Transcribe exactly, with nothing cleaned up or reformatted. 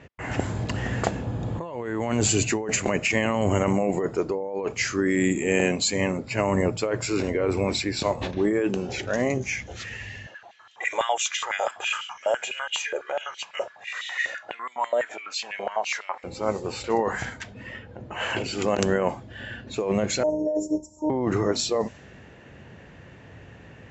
Hello everyone, this is George from my channel, and I'm over at the Dollar Tree in San Antonio, Texas, and you guys want to see something weird and strange? A mouse trap. Imagine that shit, man. Never in my life have I seen a mouse trap inside of a store. This is unreal. So next time, food or something.